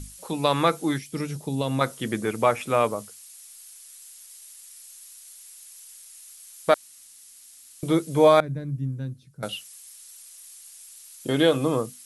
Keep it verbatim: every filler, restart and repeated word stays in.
kullanmak uyuşturucu kullanmak gibidir. Başlığa bak. Bak, du- dua eden dinden çıkar. Görüyorsun değil mi?